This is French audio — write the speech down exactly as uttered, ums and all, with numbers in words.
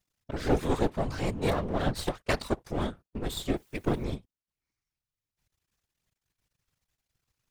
Je vous répondrai néanmoins sur quatre points, monsieur Pupponi.